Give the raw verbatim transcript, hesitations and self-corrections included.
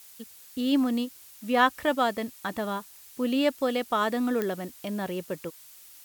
ഈ മുനി വ്യാഘ്രപാദൻ അഥവാ പുലിയെപ്പോലെ പാദങ്ങളുള്ളവൻ എന്നറിയപ്പെട്ടു.